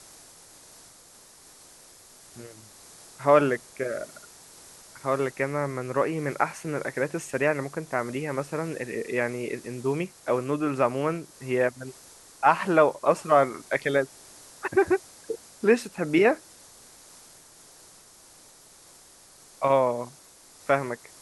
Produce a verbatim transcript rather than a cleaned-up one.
هقول لك هقول لك انا من رايي من احسن الاكلات السريعه اللي ممكن تعمليها مثلا ال- يعني الاندومي او النودلز عموما، هي من احلى واسرع الاكلات. ليش تحبيها؟ اه، فاهمك.